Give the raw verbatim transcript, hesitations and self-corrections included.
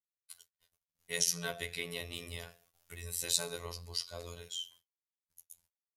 Es una pequeña niña, princesa de los buscadores.